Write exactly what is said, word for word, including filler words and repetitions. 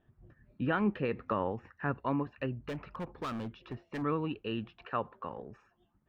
Young Cape gulls have almost identical plumage to similarly aged kelp gulls.